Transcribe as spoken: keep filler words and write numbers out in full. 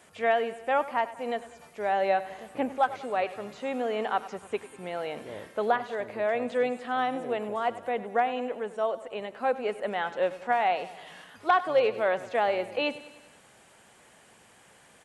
Australia's feral cats in Australia can fluctuate from two million up to six million, the latter occurring during times when widespread rain results in a copious amount of prey. Luckily for Australia's east